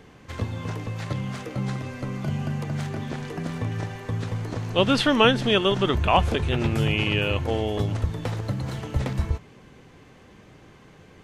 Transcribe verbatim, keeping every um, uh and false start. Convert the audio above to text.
Well, this reminds me a little bit of Gothic in the uh, whole